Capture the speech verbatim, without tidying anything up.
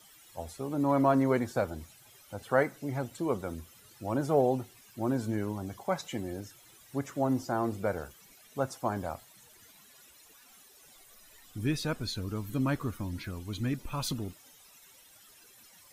Also the Neumann U eighty-seven. That's right, we have two of them. One is old, one is new, and the question is, which one sounds better? Let's find out. This episode of The Microphone Show was made possible